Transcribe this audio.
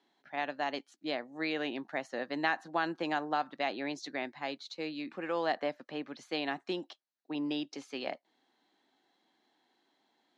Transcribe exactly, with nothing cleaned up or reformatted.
Proud of that. It's, yeah, really impressive. And that's one thing I loved about your Instagram page too. You put it all out there for people to see, and I think we need to see it.